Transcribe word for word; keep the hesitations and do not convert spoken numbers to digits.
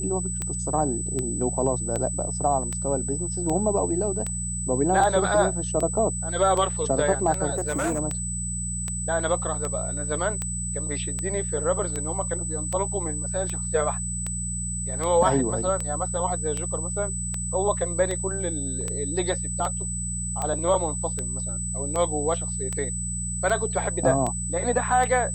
اللي هو فكره الصراع اللي هو خلاص ده لا بقى صراع على مستوى البيزنسز، وهم بقوا بيلاقوا ده بقوا بيلاقوا لا انا بقى في الشراكات انا بقى برفض ده يعني. مع انا زمان مثلا لا انا بكره ده بقى. انا زمان كان بيشدني في الرابرز ان هم كانوا بينطلقوا من مسائل شخصيه واحده. يعني هو واحد أيوة مثلا أيوة. يعني مثلا واحد زي الجوكر مثلا هو كان باني كل الليجاسي بتاعته على ان هو منفصل مثلا او ان هو جواه شخصيتين، فانا كنت بحب ده آه. لان ده حاجه